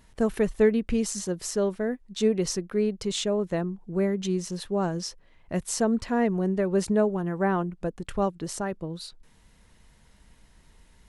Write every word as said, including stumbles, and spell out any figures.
Though for thirty pieces of silver Judas agreed to show them where Jesus was, at some time when there was no one around but the twelve disciples.